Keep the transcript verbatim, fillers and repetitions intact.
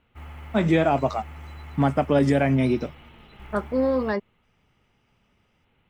Ngajar apa, Kak? Mata pelajarannya gitu. Aku ngajar